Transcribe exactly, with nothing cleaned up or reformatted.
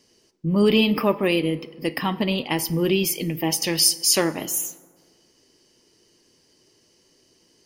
Moody incorporated the company as Moody's Investors Service.